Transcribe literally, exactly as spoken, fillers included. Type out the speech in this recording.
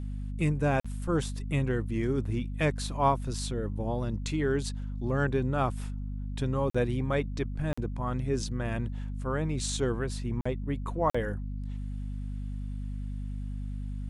In that first interview, the ex-officer volunteers learned enough to know that he might depend upon his men for any service he might require.